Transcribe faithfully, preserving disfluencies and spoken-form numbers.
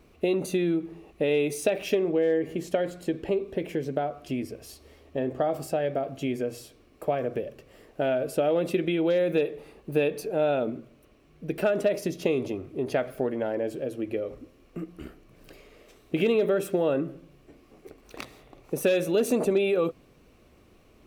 into a section where he starts to paint pictures about Jesus and prophesy about Jesus quite a bit. Uh, so I want you to be aware that that um, the context is changing in chapter forty-nine as, as we go. Beginning in verse one, it says, "Listen to me, O